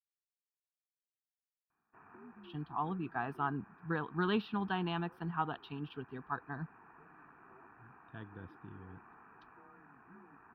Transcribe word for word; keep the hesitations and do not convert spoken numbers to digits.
To all of you guys on re- relational dynamics and how that changed with your partner. Tag bestie.